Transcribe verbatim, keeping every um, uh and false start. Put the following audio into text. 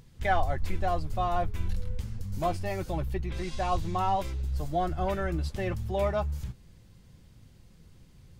Check out our two thousand five Mustang with only fifty-three thousand miles. It's a one owner in the state of Florida.